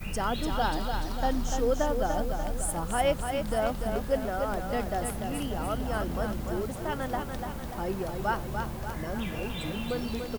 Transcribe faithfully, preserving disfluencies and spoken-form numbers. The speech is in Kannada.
ಜಾದೂಗಾರ ತನ್ನ ಶೋದಾಗ ಸಹಾಯಕ ಸಿದ್ದ ಹುಡುಗನ್ನ ಅಡ್ಡಡ್ಡ ಸೀಳಿ ಆಮ್ಯಾಲ್ ಬಂದ್ ಜೋಡಿಸ್ತಾನಲ್ಲ, ಅಯ್ಯವ್ವ ನಂಗೆ ಜುಮ್ಮನ್ ಬಿಟ್ಟು